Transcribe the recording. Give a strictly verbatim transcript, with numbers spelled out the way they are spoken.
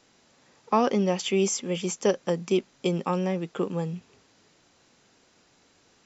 all industries registered A dip in online recruitment